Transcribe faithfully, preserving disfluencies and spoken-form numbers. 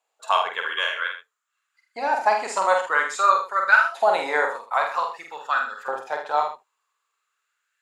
topic every day, right? Yeah, thank you so much, Greg. So for about twenty years, I've helped people find their first tech job.